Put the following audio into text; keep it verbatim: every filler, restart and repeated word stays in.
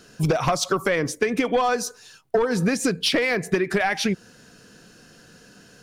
that Husker fans think it was? Or is this a chance that it could actually